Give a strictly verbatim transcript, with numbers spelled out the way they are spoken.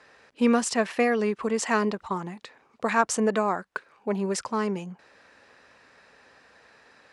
He must have fairly put his hand upon it, perhaps in the dark, when he was climbing.